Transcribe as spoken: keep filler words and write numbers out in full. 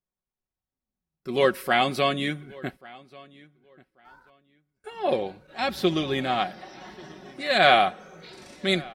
The Lord frowns on you? No, absolutely not. Yeah. I mean,